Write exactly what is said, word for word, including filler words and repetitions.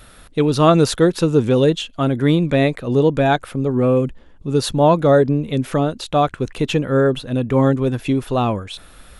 It was on the skirts of the village, on a green bank a little back from the road, with a small garden in front stocked with kitchen herbs and adorned with a few flowers.